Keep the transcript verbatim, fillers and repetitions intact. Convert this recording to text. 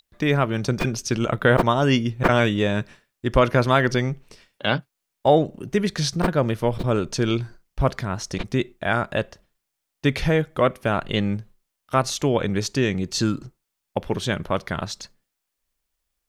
Det har vi en tendens til at gøre meget i her i, uh, i podcast marketing. Ja. Og det vi skal snakke om i forhold til podcasting, det er, at det kan godt være en ret stor investering i tid at producere en podcast.